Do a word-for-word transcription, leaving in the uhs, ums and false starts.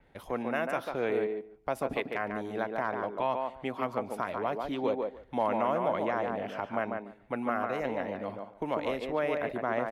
คนน่าจะเคยประสบเหตุการณ์นี้ละกันแล้วก็มีความสงสัยว่าคีย์เวิร์ดหมอน้อยหมอใหญ่เนี่ยครับมันมันมาได้ยังไงเนาะคุณหมอเอช่วยอธิบาย